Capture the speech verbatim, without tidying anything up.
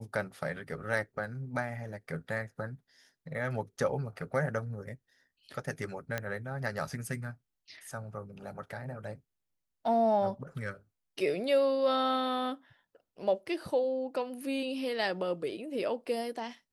không cần phải là kiểu ra quán bar hay là kiểu ra quán ra một chỗ mà kiểu quá là đông người ấy. Có thể tìm một nơi nào đấy nó nhỏ nhỏ xinh xinh thôi, xong rồi mình làm một cái nào đấy nó Ồ, bất ngờ. kiểu như ờ, một cái khu công viên hay là bờ biển thì ok ta.